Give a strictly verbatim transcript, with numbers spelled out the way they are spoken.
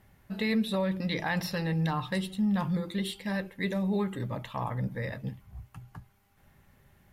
Außerdem sollten die einzelnen Nachrichten nach Möglichkeit wiederholt übertragen werden.